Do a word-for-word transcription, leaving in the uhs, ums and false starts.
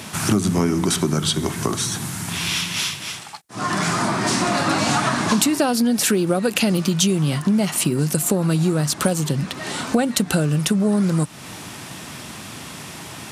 rozwoju gospodarczego w Polsce. In two thousand three, Robert Kennedy Junior, nephew of the former U S president, went to Poland to warn them of